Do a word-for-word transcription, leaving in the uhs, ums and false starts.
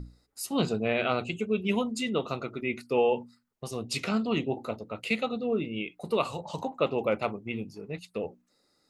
そうですよね。あの、結局日本人の感覚でいくと、まあ、その時間通り動くかとか、計画通りにことがは運ぶかどうかで多分見るんですよね、きっと。